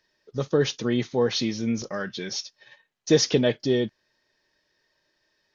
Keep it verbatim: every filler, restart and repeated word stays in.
The first three, four seasons are just disconnected.